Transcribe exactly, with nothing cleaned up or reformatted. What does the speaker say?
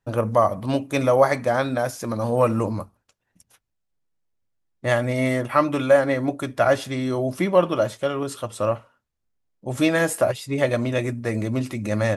غير بعض. ممكن لو واحد جعان نقسم انا هو اللقمة. يعني الحمد لله، يعني ممكن تعاشري، وفي برضو الاشكال الوسخة بصراحة. وفي ناس تعاشريها جميلة جدا، جميلة الجمال.